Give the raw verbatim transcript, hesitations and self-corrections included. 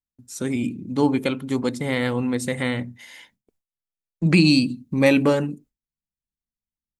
सही। दो विकल्प जो बचे हैं उनमें से हैं बी मेलबर्न,